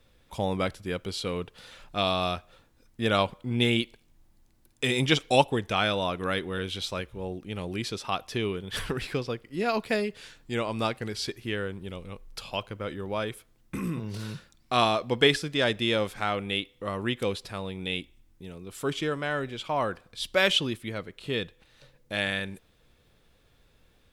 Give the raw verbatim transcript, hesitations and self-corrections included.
calling back to the episode, uh, you know, Nate, and just awkward dialogue, right? Where it's just like, well, you know, Lisa's hot too. And Rico's like, yeah, okay. You know, I'm not going to sit here and, you know, you know, talk about your wife. mm-hmm. uh, but basically the idea of how Nate, uh, Rico's telling Nate, you know, the first year of marriage is hard, especially if you have a kid. And